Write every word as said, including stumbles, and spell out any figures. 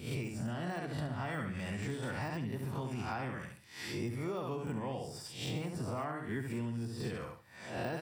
nine out of ten hiring managers are having difficulty hiring. If you have open roles, chances are you're feeling this too. That's